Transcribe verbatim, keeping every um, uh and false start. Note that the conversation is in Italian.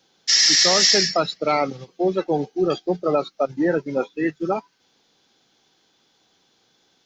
Si tolse il pastrano, lo pose con cura sopra la spalliera di una seggiola